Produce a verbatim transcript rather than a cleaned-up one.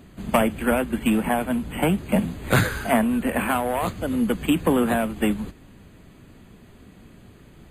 by drugs you haven't taken, and how often the people who have the